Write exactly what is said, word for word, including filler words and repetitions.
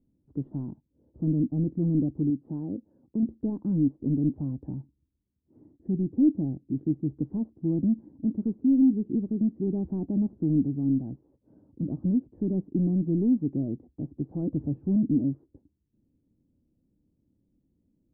geschah, von den Ermittlungen der Polizei und der Angst um den Vater. Für die Täter, die schließlich gefasst wurden, interessieren sich übrigens weder Vater noch Sohn besonders. Und auch nicht für das immense Lösegeld, das bis heute verschwunden ist.